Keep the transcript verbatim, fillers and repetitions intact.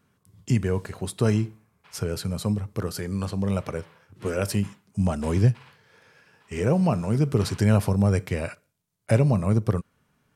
Y veo que justo ahí se ve así una sombra, pero se ve una sombra en la pared. Pero era así, humanoide. Era humanoide, pero sí tenía la forma de que... Era humanoide, pero